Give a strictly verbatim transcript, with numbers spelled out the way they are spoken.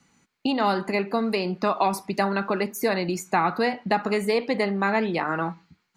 Inoltre il convento ospita una collezione di statue da presepe del Maragliano.